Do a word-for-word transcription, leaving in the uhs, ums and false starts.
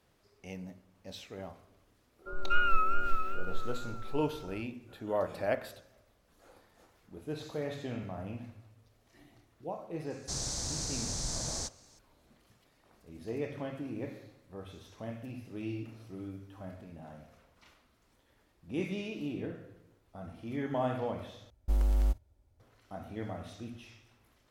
in Israel. Let us listen closely to our text with this question in mind: what is it speaking of? Isaiah twenty-eight, verses twenty-three through twenty-nine. Give ye ear, and hear my voice, and hear my speech.